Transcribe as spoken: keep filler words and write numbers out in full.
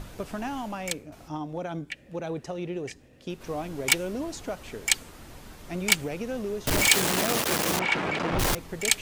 But for now, my, um, what, I'm, what I would tell you to do is keep drawing regular Lewis structures. And use regular Lewis structures in aerospace to make predictions.